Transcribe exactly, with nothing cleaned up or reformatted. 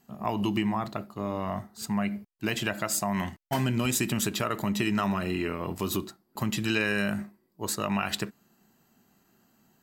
au dubii, Marta, că să mai pleci de acasă sau nu. Oameni noi, să zicem, să ceară concedii n-am mai uh, văzut. Concediile o să mai aștept.